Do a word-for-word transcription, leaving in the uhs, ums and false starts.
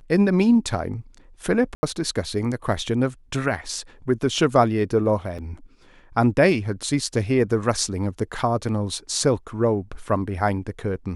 In the meantime, Philip was discussing the question of dress with the Chevalier de Lorraine, and they had ceased to hear the rustling of the cardinal's silk robe from behind the curtain.